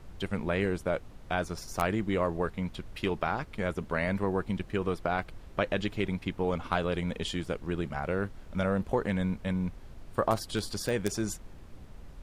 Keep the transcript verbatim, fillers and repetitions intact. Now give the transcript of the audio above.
different layers that as a society we are working to peel back. As a brand, we're working to peel those back by educating people and highlighting the issues that really matter and that are important. And, and for us just to say this is